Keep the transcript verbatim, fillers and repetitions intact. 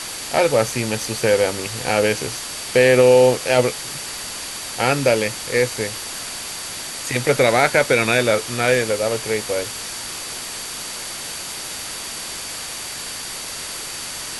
Algo así me sucede a mí a veces. Pero, hab- ándale, ese. Siempre trabaja, pero nadie, la- nadie le daba el crédito a él.